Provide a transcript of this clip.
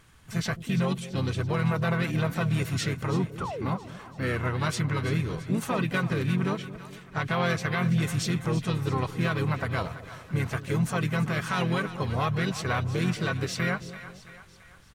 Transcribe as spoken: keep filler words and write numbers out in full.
esas keynotes donde se pone una tarde y lanza dieciséis productos, ¿no? Eh, recordad siempre lo que digo, un fabricante de libros acaba de sacar dieciséis productos de tecnología de una tacada, mientras que un fabricante de hardware como Apple se las ve y se las desea